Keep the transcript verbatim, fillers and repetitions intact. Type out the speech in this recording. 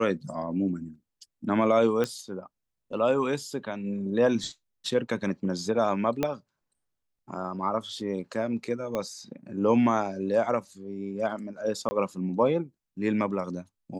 اندرويد عموما يعني. انما الاي او اس لا. الاي او اس كان اللي هي الشركه كانت منزله مبلغ آه معرفش كام كده، بس اللي هم اللي يعرف يعمل اي ثغره في الموبايل ليه المبلغ ده،